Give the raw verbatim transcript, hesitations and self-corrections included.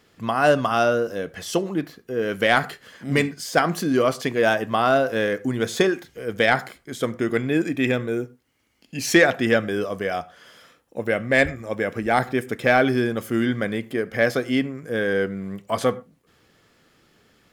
meget, meget øh, personligt øh, værk, mm. men samtidig også, tænker jeg, et meget øh, universelt øh, værk, som dykker ned i det her med, især det her med at være, at være mand, og være på jagt efter kærligheden, og føle, man ikke passer ind, øh, og så